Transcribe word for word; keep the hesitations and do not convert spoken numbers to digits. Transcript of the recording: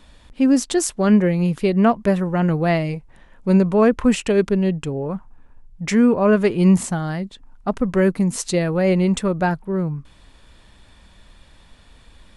He was just wondering if he had not better run away, when the boy pushed open a door, drew Oliver inside, up a broken stairway and into a back room.